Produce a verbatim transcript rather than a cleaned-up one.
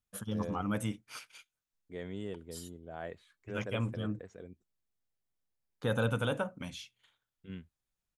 فين في آه، معلوماتي؟ جميل جميل، عايش كده كده. كام تلاتة تلاتة، كام؟ اسأل انت. كده تلاتة تلاتة، ماشي. امم